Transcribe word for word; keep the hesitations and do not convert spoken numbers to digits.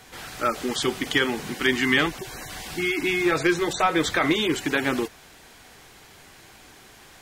uh, com o seu pequeno empreendimento e, e às vezes não sabem os caminhos que devem adotar.